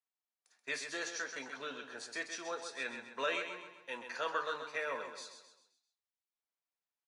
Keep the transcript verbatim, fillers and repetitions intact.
His district included constituents in Bladen and Cumberland counties.